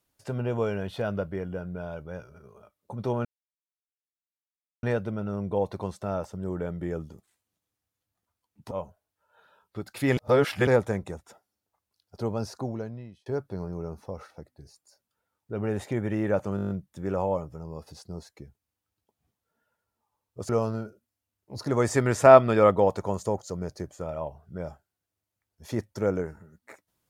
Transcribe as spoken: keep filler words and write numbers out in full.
Men det var ju den kända bilden med, jag kommer inte ihåg vad den heter, men en gatukonstnär som gjorde en bild på, på ett kvinnligt helt enkelt. Jag tror det var en skola i Nyköping hon gjorde den först faktiskt. Det blev skriverier att de inte ville ha den för den var för snuskig. Och så hon, hon skulle vara i Simrishamn och göra gatukonst också med typ så här, ja, med fittor eller